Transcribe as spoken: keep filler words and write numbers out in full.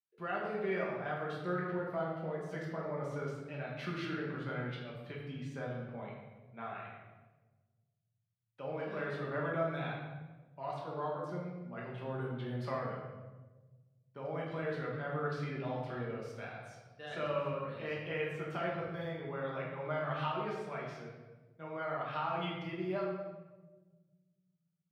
Bradley Beal averaged thirty point five points, six point one assists, and a true shooting percentage of fifty-seven point nine. The only players who have ever done that: Oscar Robertson, Michael Jordan, James Harden. The only players who have ever exceeded all three of those stats. That so it, it's the type of thing where, like, no matter how you slice it, no matter how you divvy up